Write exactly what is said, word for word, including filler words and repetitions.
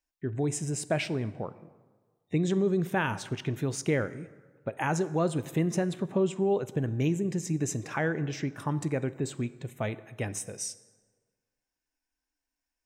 Your voice is especially important. Things are moving fast, which can feel scary. But as it was with FinCEN's proposed rule, it's been amazing to see this entire industry come together this week to fight against this.